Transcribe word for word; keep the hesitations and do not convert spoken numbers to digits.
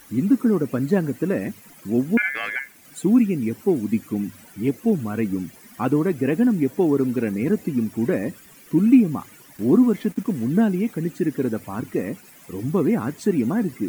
இந்துக்களோட பஞ்சாங்கத்துல ஒவ்வொரு சூரியன் எப்போ உதிக்கும், எப்போ மறையும், அதோட கிரகணம் எப்போ வருங்கிற நேரத்தையும் கூட துல்லியமா ஒரு வருஷத்துக்கு முன்னாலேயே கணிச்சிருக்கிறத பார்க்க ரொம்பவே ஆச்சரியமா இருக்கு.